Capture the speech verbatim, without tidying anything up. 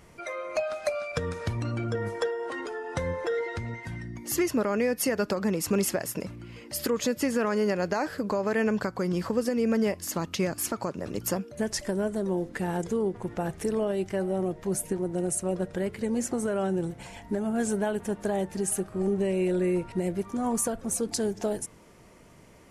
Svi smo ronioci, a da toga nismo ni svesni. Stručnjaci za ronjenja na dah govore nam kako je njihovo zanimanje svačija svakodnevnica. Znači kad odemo u kadu, u kupatilo i kad ono pustimo da nas voda prekrije, mi smo zaronili. Nema veze da li to traje tri sekunde ili nebitno, u svakom slučaju to je